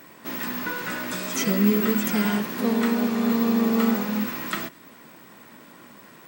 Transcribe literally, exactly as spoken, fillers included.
Till you look at for